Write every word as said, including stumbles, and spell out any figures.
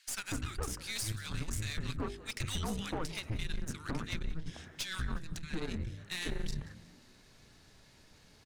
So there's no excuse really, is there? Like, we can all find ten minutes, or we can even during the day, and